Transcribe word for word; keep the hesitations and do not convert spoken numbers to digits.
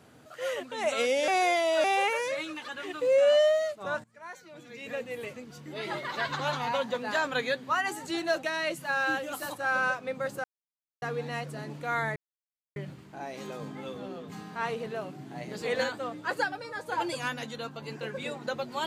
Eh. Nakadamdam ka. Crush mo si Gino dili. Jam-jam ra gyud. Wala si Gino guys, uh, isa sa members sa Tawin Nights and Card. Hi, hello. Hello. Hi, hello. Hi, hello to. Asa kami nasa? Ano nga na jud ang pag-interview? Dapat mo